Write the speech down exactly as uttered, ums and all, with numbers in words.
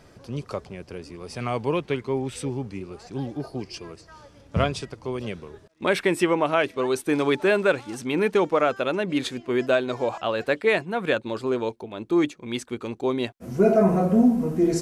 Никак не отразилось, а наоборот только усугубилось, ухудшилось. Раніше такого не було. Мешканці вимагають провести новий тендер і змінити оператора на більш відповідального. Але таке навряд можливо, коментують у міськвиконкомі. В цьому році ми пересмотрели